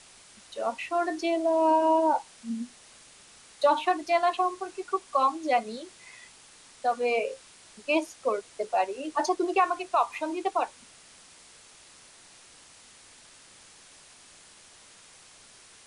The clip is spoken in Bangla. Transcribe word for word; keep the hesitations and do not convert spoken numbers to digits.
যশোর জেলা উম যশোর জেলা সম্পর্কে খুব কম জানি। তবে গেস করতে পারি। আচ্ছা, তুমি কি আমাকে একটু অপশন দিতে পারো?